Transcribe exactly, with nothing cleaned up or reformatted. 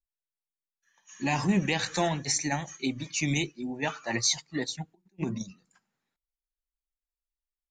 La rue Bertrand-Geslin est bitumée et ouverte à la circulation automobile.